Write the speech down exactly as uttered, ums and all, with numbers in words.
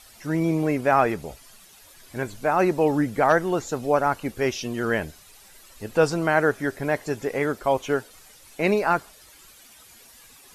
extremely valuable. And it's valuable regardless of what occupation you're in. It doesn't matter if you're connected to agriculture. Any